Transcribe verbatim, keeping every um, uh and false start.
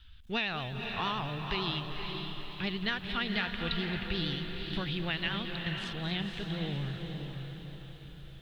Well, I'll be. I did not find out what he would be, for he went out and slammed the door.